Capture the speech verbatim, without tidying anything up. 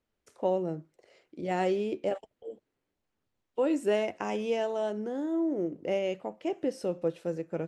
Escola. E aí ela pois é, aí ela: "Não, eh, qualquer pessoa pode fazer